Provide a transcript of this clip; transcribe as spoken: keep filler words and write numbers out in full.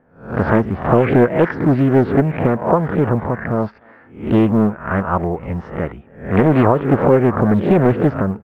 Das heißt, ich tausche exklusives Filmchat von Freedom Podcast gegen ein Abo in Steady. Wenn du die heutige Folge kommentieren möchtest, dann